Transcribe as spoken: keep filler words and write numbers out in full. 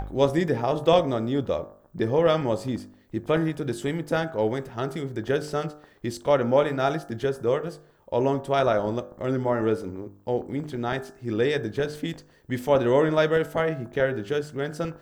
Was Lee the house dog? Not new dog. The whole ram was his. He plunged into the swimming tank or went hunting with the judge's sons. He scored a Molly and Alice, the judge's daughters, or long twilight on early morning resin. On winter nights, he lay at the judge's feet. Before the roaring library fire, he carried the judge's grandson